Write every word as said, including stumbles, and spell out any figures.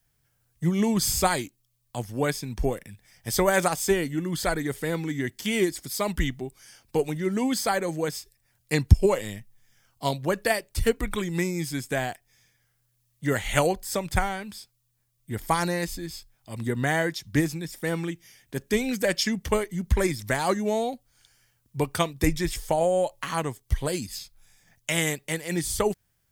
you lose sight of what's important. And so, as I said, you lose sight of your family, your kids for some people. But when you lose sight of what's important, um, what that typically means is that your health sometimes, your finances, um, your marriage, business, family, the things that you put, you place value on, become, they just fall out of place. And, and, and it's so